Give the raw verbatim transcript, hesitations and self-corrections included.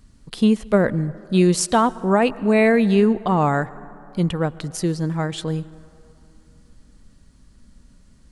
Keith Burton, you stop right where you are, interrupted Susan harshly.